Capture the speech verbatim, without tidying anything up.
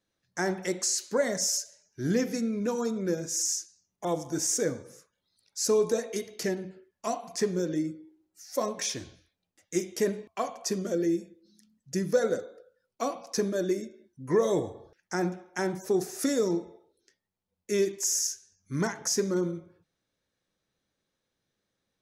and express living knowingness of the self so that it can optimally function. It can optimally develop, optimally grow, and, and fulfill its maximum